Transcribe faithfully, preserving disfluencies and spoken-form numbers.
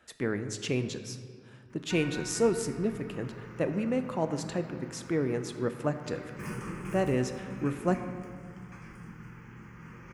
experience changes. The change is so significant that we may call this type of experience reflective. That is, reflect